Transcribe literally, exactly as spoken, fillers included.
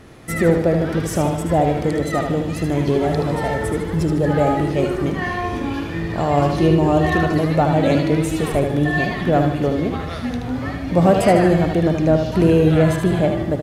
इसके ऊपर मतलब सॉन्ग्स गा रहे थे, जैसे आप लोगों को सुनाई दे रहा होगा शायद से, जिंगल बेल भी है इसमें। और ये मॉल के मतलब बाहर एंट्रेंस के साइड में ही है, ग्राउंड फ्लोर में। बहुत सारे यहाँ पे मतलब प्ले एरियाज भी है।